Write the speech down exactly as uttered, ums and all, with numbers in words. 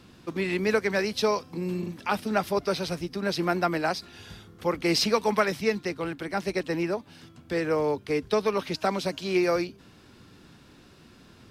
Primero que me ha dicho, mmm, haz una foto a esas aceitunas y mándamelas, porque sigo convaleciente con el percance que he tenido, pero que todos los que estamos aquí hoy